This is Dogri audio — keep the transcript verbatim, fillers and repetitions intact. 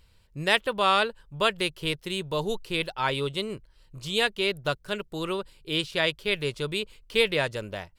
नैट्टबाल बड्डे खेतरी बहु-खेढ आयोजन जि'यां के दक्खन-पूर्व एशियाई खेढें च बी खेढेआ जंदा ऐ।